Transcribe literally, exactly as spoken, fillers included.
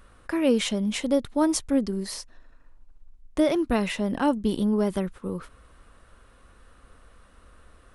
Decoration should at once produce the impression of being weatherproof.